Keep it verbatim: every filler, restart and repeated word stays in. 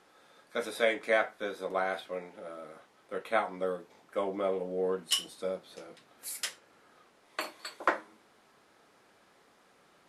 Got the same cap as the last one. Uh, they're counting their gold medal awards and stuff, so.